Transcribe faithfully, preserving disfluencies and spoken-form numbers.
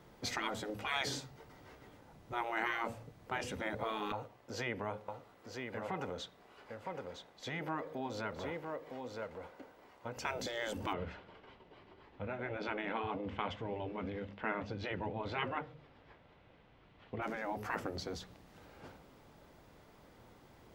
stripes in place. Then we have basically a zebra, zebra in front of us, in front of us. Zebra or zebra? Zebra or zebra? I tend to use both. I don't think there's any hard and fast rule on whether you pronounce it zebra or zebra. Whatever your preference is.